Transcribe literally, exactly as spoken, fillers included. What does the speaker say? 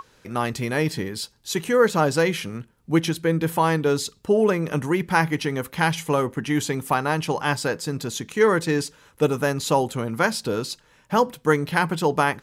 nineteen eighties, securitization, which has been defined as pooling and repackaging of cash flow producing financial assets into securities that are then sold to investors, helped bring capital back